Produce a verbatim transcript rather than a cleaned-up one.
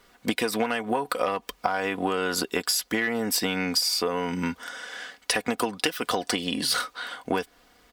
because when I woke up, I was experiencing some technical difficulties with